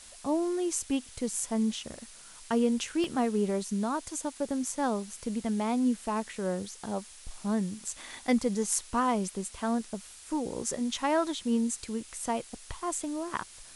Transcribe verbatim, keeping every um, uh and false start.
only speak to censure. I entreat my readers not to suffer themselves to be the manufacturers of puns, and to despise this talent of fools and childish means to excite a passing laugh.